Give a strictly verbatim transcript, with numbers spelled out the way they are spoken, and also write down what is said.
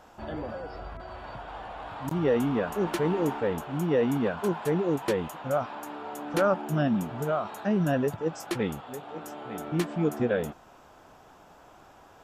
Iya iya, okay okay, iya iya, okay okay, راح, راح ماني, راح, أين let it spray, let it spray, if you try.